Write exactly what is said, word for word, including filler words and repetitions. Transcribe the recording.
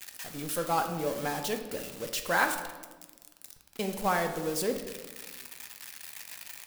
"Have you forgotten your magic and witchcraft?" inquired the wizard.